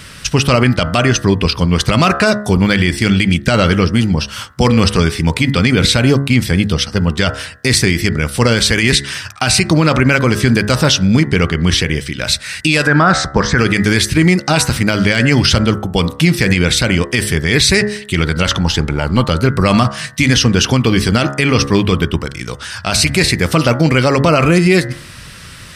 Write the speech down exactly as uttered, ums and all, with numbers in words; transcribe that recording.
Hemos puesto a la venta varios productos con nuestra marca, con una edición limitada de los mismos por nuestro decimoquinto aniversario, quince añitos hacemos ya este diciembre en Fuera de Series, así como una primera colección de tazas muy pero que muy seriefilas. Y además, por ser oyente de streaming, hasta final de año, usando el cupón quince aniversario F D S, que lo tendrás como siempre en las notas del programa, tienes un descuento adicional en los productos de tu pedido. Así que si te falta algún regalo para Reyes...